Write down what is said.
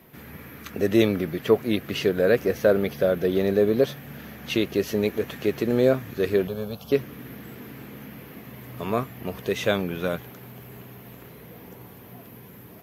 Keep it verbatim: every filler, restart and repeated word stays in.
Dediğim gibi çok iyi pişirilerek eser miktarda yenilebilir. Çiğ kesinlikle tüketilmiyor. Zehirli bir bitki. Ama muhteşem güzel.